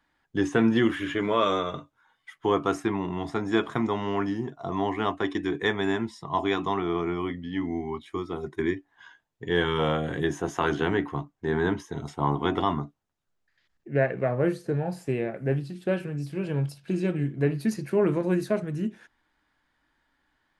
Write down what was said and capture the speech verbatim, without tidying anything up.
Les samedis où je suis chez moi, heu, je pourrais passer mon mon samedi après-midi dans mon lit à manger un paquet de M and M's en regardant le le rugby ou autre chose à la télé et heu et ça s'arrête jamais, quoi. Les M and M's, c'est un c'est un vrai drame. Bah, bah, ouais, justement, c'est euh, d'habitude, tu vois, je me dis toujours, j'ai mon petit plaisir du. D'habitude, c'est toujours le vendredi soir, je me dis.